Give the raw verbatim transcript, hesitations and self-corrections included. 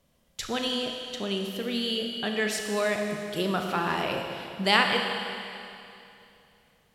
twenty twenty-three underscore gamify. That is